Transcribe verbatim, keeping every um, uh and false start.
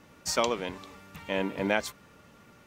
Sullivan, and, and that's